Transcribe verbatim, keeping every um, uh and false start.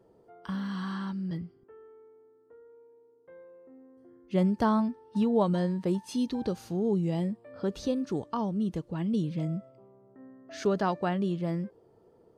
阿们。人当以我们为基督的服务员和天主奥秘的管理人。说到管理人，